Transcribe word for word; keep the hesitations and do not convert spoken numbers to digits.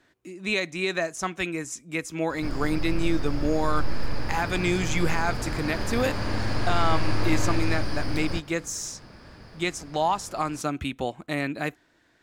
the idea that something is gets more ingrained in you, the more avenues you have to connect to it, um, is something that, that maybe gets gets lost on some people. And I